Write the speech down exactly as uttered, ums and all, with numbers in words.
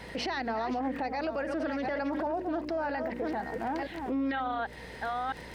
Ya no, vamos a destacarlo, por eso solamente hablamos con vos, no todos hablan castellano, ¿no? No, no,